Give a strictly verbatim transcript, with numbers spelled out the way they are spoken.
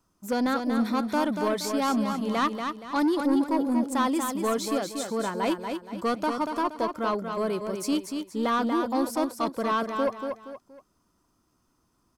जना उनहत्तर वर्षीय महिला अनि उनको उन्चालीस वर्षीय छोरालाई गत हप्ता पक्राउ गरेपछि लागू औषध अपराधको